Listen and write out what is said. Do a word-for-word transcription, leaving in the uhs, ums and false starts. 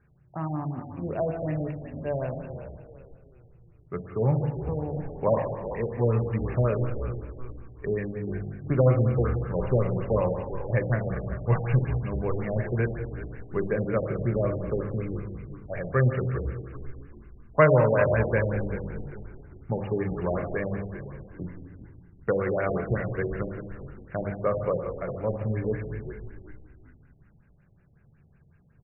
um, you opened the the school? Well, it was because in two thousand twelve, I had kind of an unfortunate snowboarding accident, which ended up in two thousand thirteen. I had brain surgery. Quite a while I had been in mostly in garage bands, barely got out of the translation kind of stuff, but I love music.